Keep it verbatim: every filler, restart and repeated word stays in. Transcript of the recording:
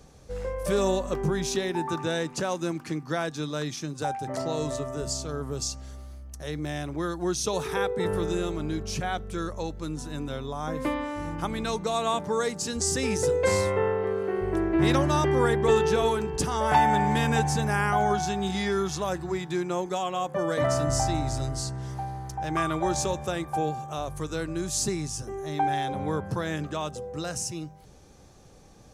Feel appreciated today. Tell them congratulations at the close of this service. Amen. We're, we're so happy for them. A new chapter opens in their life. How many know God operates in seasons? He don't operate, Brother Joe, in time and minutes and hours and years like we do. No, God operates in seasons. Amen. And we're so thankful uh, for their new season. Amen. And we're praying God's blessing